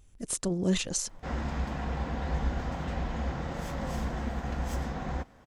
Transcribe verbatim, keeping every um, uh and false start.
It's delicious.